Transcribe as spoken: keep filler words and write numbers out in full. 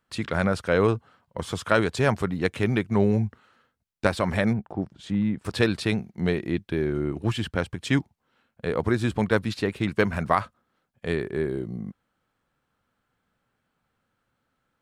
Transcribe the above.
artikler, han har skrevet, og så skrev jeg til ham, fordi jeg kendte ikke nogen, der som han kunne sige, fortælle ting med et øh, russisk perspektiv. Øh, og på det tidspunkt, der vidste jeg ikke helt, hvem han var. Øh, øh,